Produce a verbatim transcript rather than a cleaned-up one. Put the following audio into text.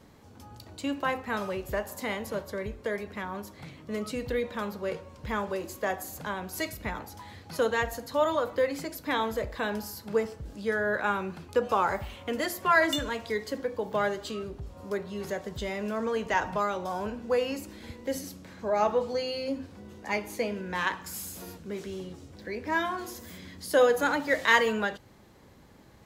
Two five pound weights, that's ten, so that's already thirty pounds. And then two three pounds weight, pound weights, that's um, six pounds. So that's a total of thirty-six pounds that comes with your um, the bar. And this bar isn't like your typical bar that you would use at the gym. Normally that bar alone weighs. This is probably, I'd say max, maybe three pounds. So it's not like you're adding much.